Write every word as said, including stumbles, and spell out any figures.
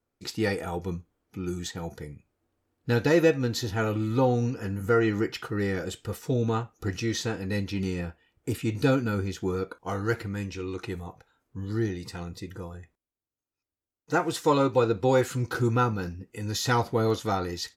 sixty-eight album Blues Helping. Now, Dave Edmunds has had a long and very rich career as performer, producer and engineer. If you don't know his work, I recommend you look him up. Really talented guy. That was followed by The Boy from Cwmaman in the South Wales Valleys,